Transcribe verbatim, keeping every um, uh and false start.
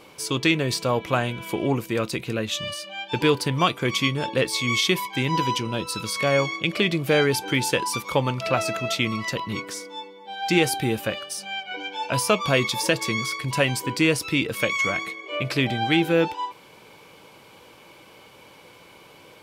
Sordino style playing for all of the articulations. The built-in microtuner lets you shift the individual notes of a scale, including various presets of common classical tuning techniques. D S P effects. A subpage of settings contains the D S P effect rack, including reverb,